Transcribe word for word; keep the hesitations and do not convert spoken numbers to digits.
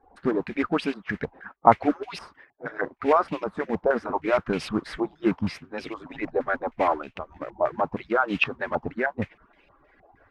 історія, тобі хочеться чути. А комусь е, класно на цьому теж заробляти свої, свої якісь незрозумілі для мене бали, там ма- матеріальні чи нематеріальні.